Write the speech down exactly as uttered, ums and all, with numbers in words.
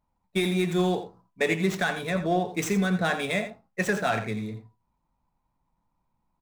के लिए जो मेरिट लिस्ट आनी है वो इसी मंथ आनी है एसएसआर के लिए।